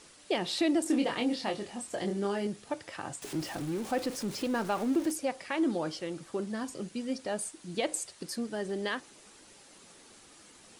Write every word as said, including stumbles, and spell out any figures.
Ja, schön, dass du wieder eingeschaltet hast zu einem neuen Podcast-Interview. Heute zum Thema, warum du bisher keine Morcheln gefunden hast und wie sich das jetzt bzw. nach